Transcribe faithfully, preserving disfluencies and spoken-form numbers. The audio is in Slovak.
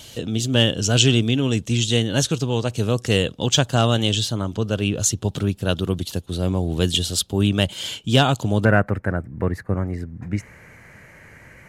My sme zažili minulý týždeň, najskôr to bolo také veľké očakávanie, že sa nám podarí asi poprvýkrát urobiť takú zaujímavú vec, že sa spojíme. Ja ako moderátor, teda Boris Koroni z